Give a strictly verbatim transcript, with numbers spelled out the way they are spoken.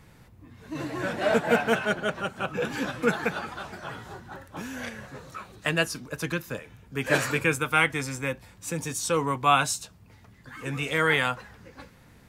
And that's that's a good thing, because because the fact is is that since it's so robust in the area,